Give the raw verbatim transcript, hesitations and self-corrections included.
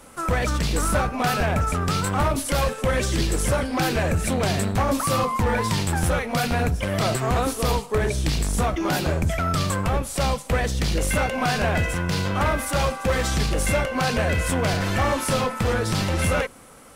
Fresh, you can suck my nuts. I'm so fresh, you can suck my nuts. I'm so fresh, you can suck my nuts. Uh, I'm so fresh, you can suck my nuts. I'm so fresh, you can suck my nuts. I'm so fresh, you can suck my nuts. I'm so fresh, you can suck.